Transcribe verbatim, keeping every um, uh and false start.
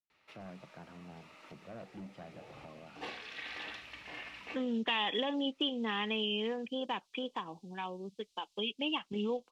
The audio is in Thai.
จอยกับการทำงานผมก็แบบดีใจกับเขาอะครับอืมแต่เรื่องนี้จริงนะในเรื่องที่แบบพี่สาวของเรารู้สึกแบบเฮ้ยไม่อยากมีลูก